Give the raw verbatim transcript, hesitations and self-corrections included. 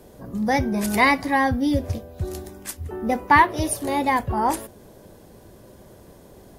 but the natural beauty. The park is made up of